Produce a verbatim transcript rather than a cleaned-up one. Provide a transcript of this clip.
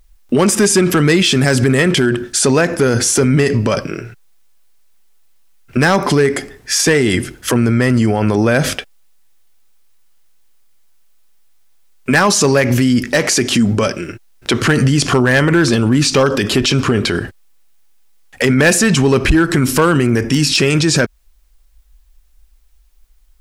Once this information has been entered, select the Submit button. Now click Save from the menu on the left. Now select the Execute button to print these parameters and restart the kitchen printer. A message will appear confirming that these changes have